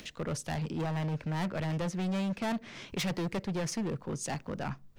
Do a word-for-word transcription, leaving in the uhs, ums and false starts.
korosztály jelenik meg a rendezvényeinken, és hát őket ugye a szülők hozzák oda.